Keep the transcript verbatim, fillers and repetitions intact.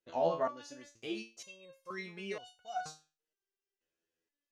all of our listeners eighteen free meals plus